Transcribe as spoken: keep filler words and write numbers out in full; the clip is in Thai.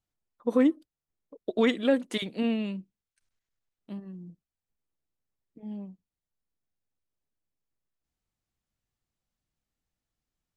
อุ้ยอุ้ยเรื่องจริงอืมอืมอืม